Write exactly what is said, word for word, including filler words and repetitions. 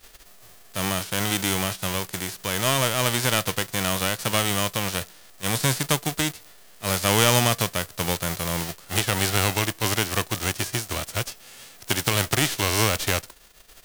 Tam máš Nvidiu, máš tam veľký displej, no ale, ale vyzerá to pekne naozaj. Ak sa bavíme o tom, že nemusím si to kúpiť, ale zaujalo ma to, tak to bol tento notebook. Mišo, my sme ho boli pozrieť v roku dvetisícdvadsať, vtedy to len prišlo zo začiatku.